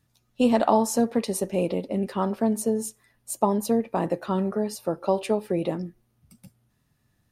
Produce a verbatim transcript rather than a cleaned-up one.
He had also participated in conferences sponsored by the Congress for Cultural Freedom.